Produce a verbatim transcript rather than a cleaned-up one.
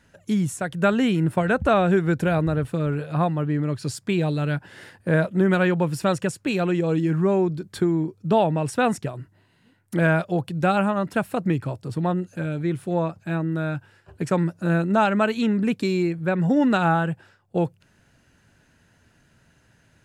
Isak Dahlin, för detta huvudtränare för Hammarby men också spelare. Eh, numera jobbar för Svenska Spel och gör ju Road to Damallsvenskan. Eh, och där har han träffat Mikato. Så om man eh, vill få en eh, liksom, eh, närmare inblick i vem hon är och